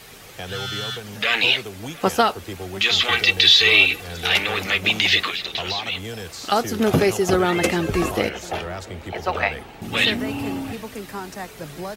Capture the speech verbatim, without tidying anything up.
And they will be open Danny, over the weekend. What's up? For people just wanted to say, I know it might be difficult to trust a lot me. Of units Lots of new faces around the camp these days. So they're asking people it's okay. Well, so they can, people can contact the blood